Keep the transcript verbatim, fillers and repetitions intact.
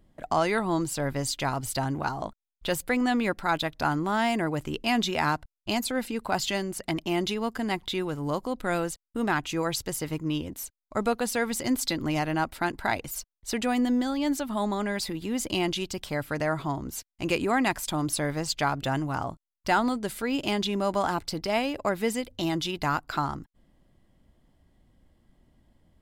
all your home service jobs done well. Just bring them your project online or with the Angie app, answer a few questions, and Angie will connect you with local pros who match your specific needs. Or book a service instantly at an upfront price. So join the millions of homeowners who use Angie to care for their homes and get your next home service job done well. Download the free Angie mobile app today or visit Angie dot com.